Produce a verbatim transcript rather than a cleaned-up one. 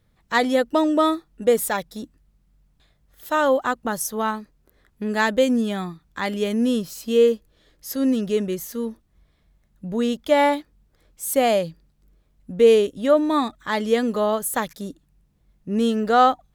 Alie kpongkpong besaki fao akpasua nga benyi alie ni fie su ningembesu buike se be yomo aliengo saki ningo